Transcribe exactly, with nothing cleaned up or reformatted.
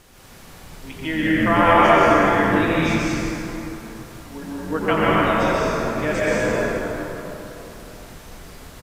We hear your cries, your pleas. We're, we're coming. Yes,